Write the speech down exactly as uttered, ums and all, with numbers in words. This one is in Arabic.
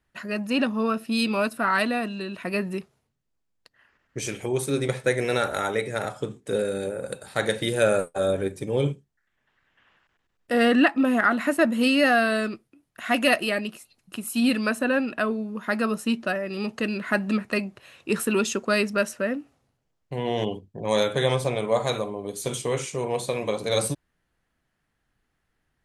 الحاجات دي لو هو في مواد فعالة للحاجات دي. مش الحبوب السوداء دي بحتاج ان انا اعالجها، اخد آه، حاجة فيها آه، ريتينول؟ أه لا، ما هي على حسب، هي حاجة يعني كس- كتير مثلا او حاجة بسيطة، يعني ممكن حد محتاج يغسل وشه كويس بس، فاهم. امم هو الفكرة مثلا الواحد لما بيغسلش وشه مثلا، بغسل